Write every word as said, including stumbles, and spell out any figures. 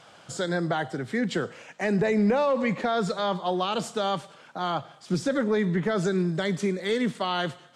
send him back to the future. And they know because of a lot of stuff, uh, specifically because in nineteen eighty-five,